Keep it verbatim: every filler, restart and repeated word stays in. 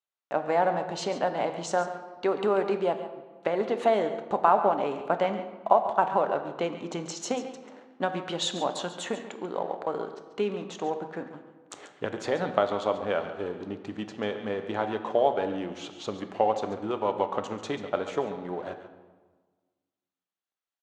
at være der med patienterne, at vi så, det var, det var jo det, vi har valgte faget på baggrund af, hvordan opretholder vi den identitet, når vi bliver smurt så tyndt ud over brødet. Det er min store bekymring. Ja, det taler han faktisk også om her, Nick de Witt, med, med vi har de her core values, som vi prøver at tage med videre, hvor, hvor kontinuiteten og relationen jo er